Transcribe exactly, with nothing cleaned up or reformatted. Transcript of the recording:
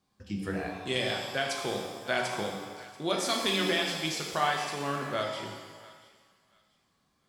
looking for that. Yeah, that's cool. That's cool. What's something your fans would be surprised to learn about you?